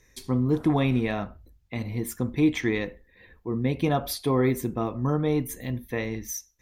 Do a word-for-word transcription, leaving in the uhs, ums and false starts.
from Lithuania and his compatriot were making up stories about mermaids and fays.